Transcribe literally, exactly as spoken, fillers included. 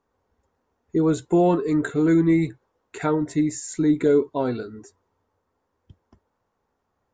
He was born in Collooney, County Sligo, Ireland.